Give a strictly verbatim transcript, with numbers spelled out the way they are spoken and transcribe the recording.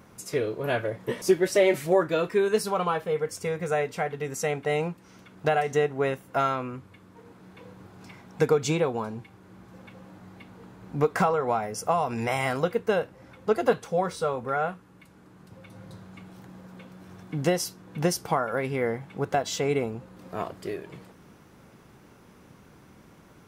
two, whatever. Super Saiyan four Goku, this is one of my favorites too, because I tried to do the same thing that I did with um, the Gogeta one. But color-wise. Oh man, look at the look at the torso, bruh. This this part right here with that shading. Oh dude.